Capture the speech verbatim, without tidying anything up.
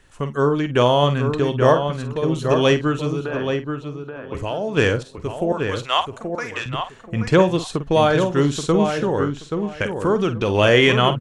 From early dawn early until dawn darkness closed the labors of the day. labors of the day. With all this, With the fort this, was not completed, not completed until the supplies until grew, the supplies so short, grew so short that further delay and